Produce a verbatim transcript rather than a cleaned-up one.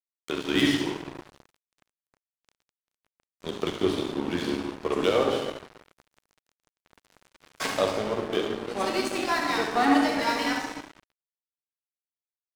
fez isso, непрекъснато влизам в управляваш, аз не мърпя. Какво имате предвид?